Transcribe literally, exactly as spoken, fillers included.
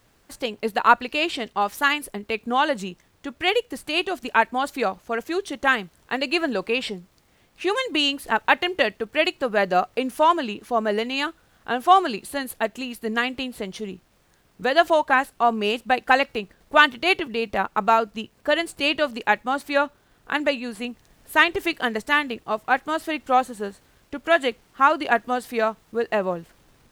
Forecasting is the application of science and technology to predict the state of the atmosphere for a future time and a given location. Human beings have attempted to predict the weather informally for millennia and formally since at least the nineteenth century. Weather forecasts are made by collecting quantitative data about the current state of the atmosphere and by using scientific understanding of atmospheric processes to project how the atmosphere will evolve.